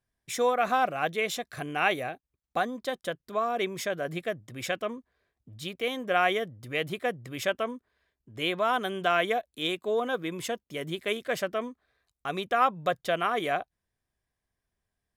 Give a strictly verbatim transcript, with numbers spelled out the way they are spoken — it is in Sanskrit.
किशोरः राजेशखन्नाय पञ्चचत्वारिंशदधिकद्विशतं, जितेन्द्राय द्व्यधिकद्विशतं, देवानन्दाय एकोनविंशत्यधिकैकशतं, अमिताभ्बच्चनाय